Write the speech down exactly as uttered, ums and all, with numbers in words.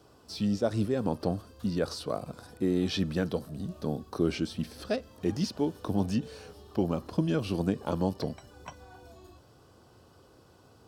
Je suis arrivé à Menton hier soir et j'ai bien dormi, donc je suis frais et dispo, comme on dit, pour ma première journée à Menton.